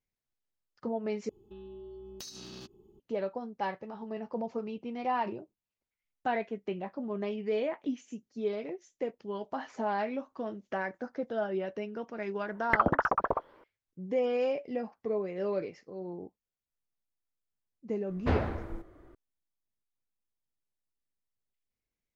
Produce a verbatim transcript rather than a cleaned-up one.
como mencioné, quiero contarte más o menos cómo fue mi itinerario para que tengas como una idea y si quieres te puedo pasar los contactos que todavía tengo por ahí guardados de los proveedores o de los guías.